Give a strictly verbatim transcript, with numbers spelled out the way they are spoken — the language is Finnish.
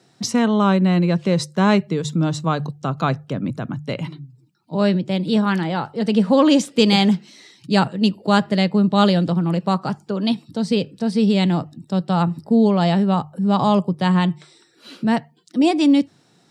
sellainen ja teistä äitiys myös vaikuttaa kaikkeen, mitä mä teen. Oi, miten ihana ja jotenkin holistinen. Ja niin kun ajattelee, kuinka paljon tuohon oli pakattu, niin tosi, tosi hieno tota, kuulla ja hyvä, hyvä alku tähän. Mä mietin nyt